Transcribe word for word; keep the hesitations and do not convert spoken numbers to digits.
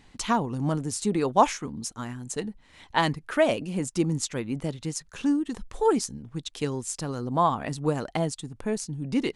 towel in one of the studio washrooms," I answered, "and Craig has demonstrated that it is a clue to the poison which killed Stella Lamar as well as to the person who did it."